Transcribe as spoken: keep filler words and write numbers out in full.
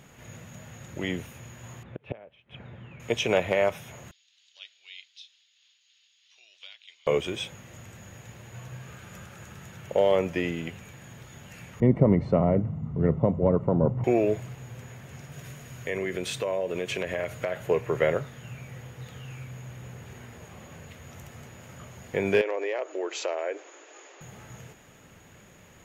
We've attached inch and a half lightweight pool vacuum hoses on the incoming side. We're going to pump water from our pool, and we've installed an inch and a half backflow preventer. And then on the outboard side,